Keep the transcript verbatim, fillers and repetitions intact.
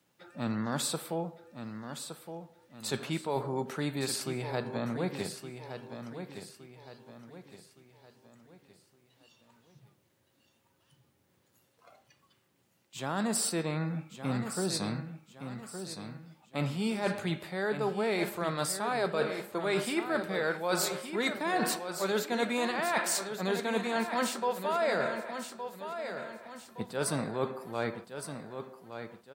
and merciful and merciful to people who previously had been wicked. John is sitting in prison, in prison, and he had prepared the way for a Messiah, but the way he prepared was repent, or there's going to be an axe, and there's going to be unquenchable fire. It doesn't look like, it doesn't look like,